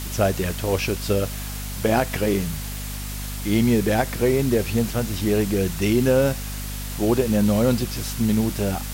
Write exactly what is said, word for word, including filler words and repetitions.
Zeit der Torschütze Berggren. Emil Berggren, der vierundzwanzigjährige Däne, wurde in der neunundsiebzigsten Minute